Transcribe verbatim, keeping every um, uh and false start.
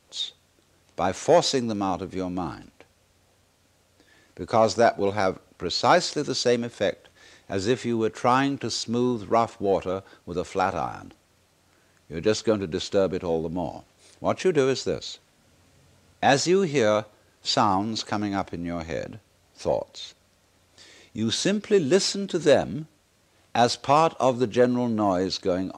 by forcing them out of your mind, because that will have precisely the same effect as if you were trying to smooth rough water with a flat iron. You're just going to disturb it all the more. What you do is this. As you hear sounds coming up in your head, thoughts, you simply listen to them as part of the general noise going